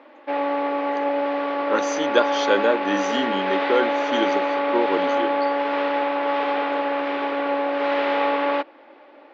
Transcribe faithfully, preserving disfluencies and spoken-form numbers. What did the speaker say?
Ainsi Darshana désigne une école philosophico-religieuse.